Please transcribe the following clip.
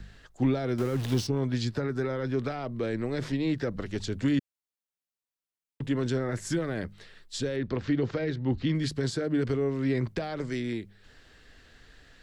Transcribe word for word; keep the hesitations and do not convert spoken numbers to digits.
cullare dell'alto suono digitale della Radio D A B, e non è finita, perché c'è Twitch, ultima generazione, c'è il profilo Facebook indispensabile per orientarvi